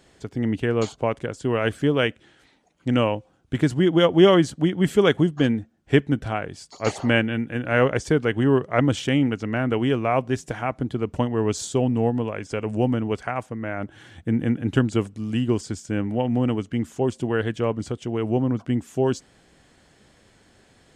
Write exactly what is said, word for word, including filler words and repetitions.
I think Michaela's podcast too, where I feel like, you know, because we we we always we, we feel like we've been hypnotized as men, and and I, I said like we were I'm ashamed as a man that we allowed this to happen to the point where it was so normalized that a woman was half a man in, in, in terms of the legal system. One woman was being forced to wear a hijab in such a way, a woman was being forced